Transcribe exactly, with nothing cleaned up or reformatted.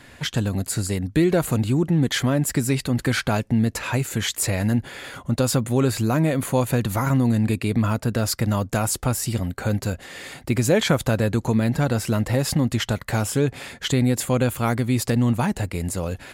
Darstellungen zu sehen. Bilder von Juden mit Schweinsgesicht und Gestalten mit Haifischzähnen. Und das, obwohl es lange im Vorfeld Warnungen gegeben hatte, dass genau das passieren könnte. Die Gesellschafter der Documenta, das Land Hessen und die Stadt Kassel, stehen jetzt vor der Frage, wie es denn nun weitergehen soll.